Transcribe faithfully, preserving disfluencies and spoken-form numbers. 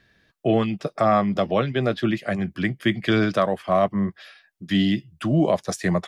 Und ähm, da wollen wir natürlich einen Blickwinkel darauf haben, wie du auf das Thema